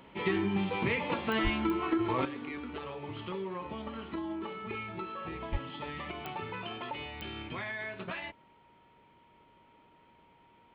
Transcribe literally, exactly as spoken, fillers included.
Didn't pick a thing, but I kept that old store open as long as we would pick and sing. Where the band